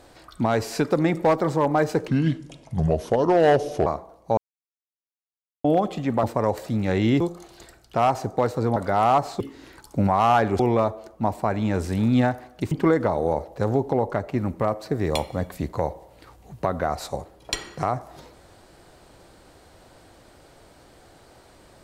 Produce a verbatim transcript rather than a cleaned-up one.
Mas você também pode transformar isso aqui numa farofa. Tá, ó, um monte de farofinha aí, tá? Você pode fazer um bagaço com alho, uma farinhazinha, que fica muito legal, ó. Até vou colocar aqui no prato pra você ver, ó, como é que fica, ó, o bagaço, ó, tá?